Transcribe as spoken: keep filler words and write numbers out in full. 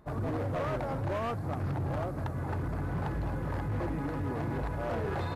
बहुत बहुत